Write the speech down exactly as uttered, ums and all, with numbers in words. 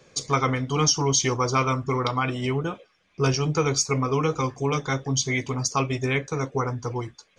Per al desplegament d'una solució basada en programari lliure, la Junta d'Extremadura calcula que ha aconseguit un estalvi directe de quaranta-vuit.